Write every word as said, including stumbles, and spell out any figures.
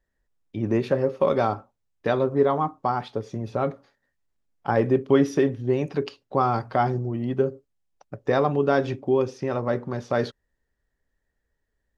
e deixa refogar, até ela virar uma pasta assim, sabe? Aí depois você entra aqui com a carne moída, até ela mudar de cor assim, ela vai começar a